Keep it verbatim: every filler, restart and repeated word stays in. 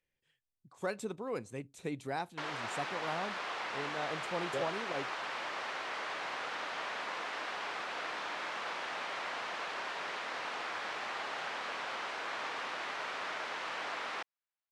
credit to the Bruins. They they drafted him in the second round in uh, in twenty twenty. Yeah. Like,